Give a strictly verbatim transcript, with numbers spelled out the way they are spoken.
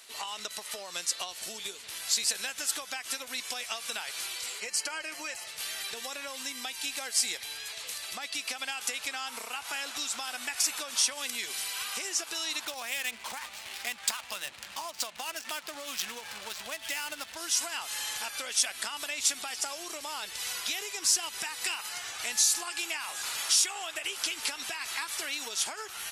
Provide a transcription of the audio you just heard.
on the performance of Julio. She said, let us go back to the replay of the night. It started with the one and only Mikey Garcia. Mikey coming out, taking on Rafael Guzman of Mexico and showing you his ability to go ahead and crack and topple them. Also, Vanes Martirosyan, who was, went down in the first round after a shot combination by Saul Roman, getting himself back up and slugging out, showing that he can come back after he was hurt